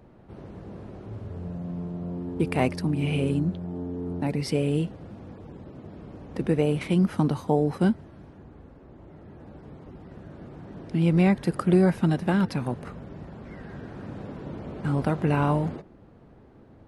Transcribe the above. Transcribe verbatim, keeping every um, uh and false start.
Je kijkt om je heen, naar de zee, de beweging van de golven. En je merkt de kleur van het water op. Helder blauw,